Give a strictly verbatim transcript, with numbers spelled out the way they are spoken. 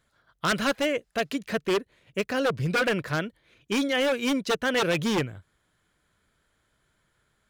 ᱟᱸᱫᱷᱟᱛᱮ ᱛᱟᱹᱠᱤᱡ ᱠᱷᱟᱹᱛᱤᱨ ᱮᱠᱟᱞᱮ ᱵᱷᱤᱸᱫᱟᱹᱲ ᱮᱱ ᱠᱷᱟᱱ ᱤᱧ ᱟᱭᱳ ᱤᱧ ᱪᱮᱛᱟᱱᱮ ᱨᱟᱹᱜᱤᱭᱮᱱᱟ ᱾